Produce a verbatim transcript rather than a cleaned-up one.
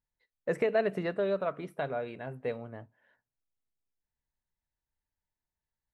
Es que dale, si yo te doy otra pista, lo adivinas de una.